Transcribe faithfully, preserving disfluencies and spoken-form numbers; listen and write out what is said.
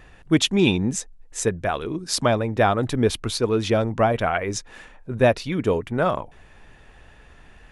"Which means," said Baloo, smiling down into Miss Priscilla's young bright eyes, "that you don't know."